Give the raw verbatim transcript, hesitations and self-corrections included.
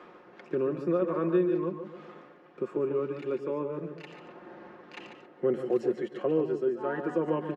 Genau, wir müssen einfach anlehnen, ne? Bevor die Leute vielleicht sauer werden. Meine Frau sieht natürlich toll aus, jetzt sage ich das auch mal.